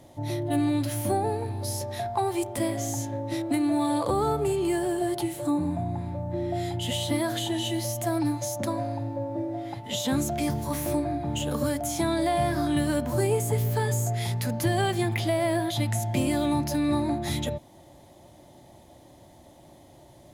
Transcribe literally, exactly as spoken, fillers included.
Le monde fonce en vitesse, mais moi au milieu du vent, je cherche juste un instant. J'inspire profond, je retiens l'air, le bruit s'efface, tout devient clair. J'expire lentement, je